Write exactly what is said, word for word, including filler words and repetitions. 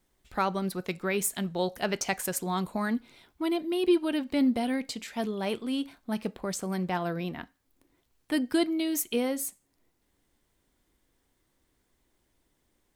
Problems with the grace and bulk of a Texas Longhorn, when it maybe would have been better to tread lightly like a porcelain ballerina. The good news is,